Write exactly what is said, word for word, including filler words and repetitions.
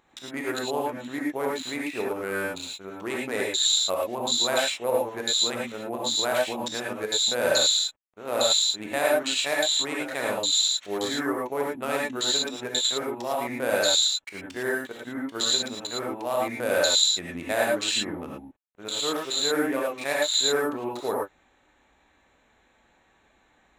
Speaker's Logan three point three kilograms. The remix of one slash twelve bits length and one slash one ten bits mass. Thus, the average hash rate accounts for zero point nine percent of its total lobby mass, compared to two percent of total lobby mass in the average human. The surface area of cat's cerebral cortex